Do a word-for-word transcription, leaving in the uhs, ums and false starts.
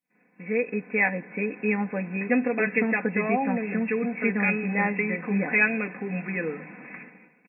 J'ai été arrêté et envoyé au centre de détention situé dans le village de Via.